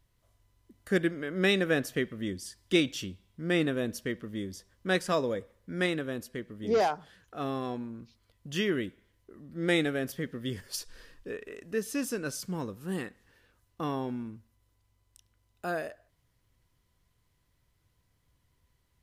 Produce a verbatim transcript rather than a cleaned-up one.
Could main events pay-per-views. Gaethje, main events pay-per-views. Max Holloway, main events pay-per-views. Yeah. Um, Jiri, main events pay-per-views. This isn't a small event. Um, I...